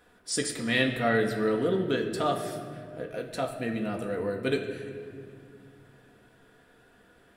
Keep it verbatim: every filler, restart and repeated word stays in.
Six command cards were a little bit tough. Uh, tough, maybe not the right word, but it,